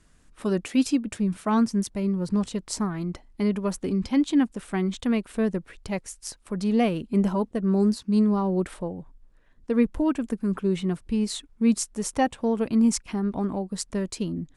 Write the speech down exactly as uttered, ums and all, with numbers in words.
For the treaty between France and Spain was not yet signed, and it was the intention of the French to make further pretexts for delay in the hope that Mons meanwhile would fall. The report of the conclusion of peace reached the stadtholder in his camp on August thirteenth,